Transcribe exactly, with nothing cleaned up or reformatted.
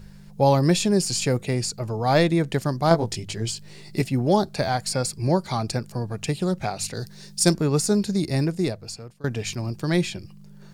While our mission is to showcase a variety of different Bible teachers, if you want to access more content from a particular pastor, simply listen to the end of the episode for additional information.